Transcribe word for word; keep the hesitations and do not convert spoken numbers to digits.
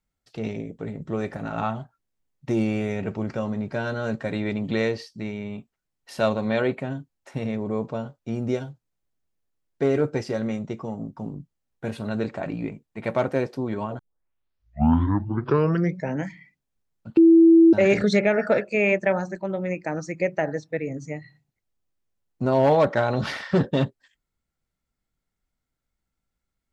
que, por ejemplo, de Canadá, de República Dominicana, del Caribe en inglés, de South America, de Europa, India, pero especialmente con, con personas del Caribe. ¿De qué parte eres tú, Johanna? República Dominicana. Eh, escuché que, hablas co- que trabajaste con dominicanos, ¿y qué tal la experiencia? No, bacano.